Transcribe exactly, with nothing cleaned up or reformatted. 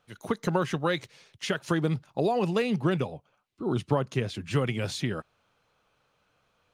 A quick commercial break. Chuck Freeman, along with Lane Grindle, Brewers broadcaster, joining us here.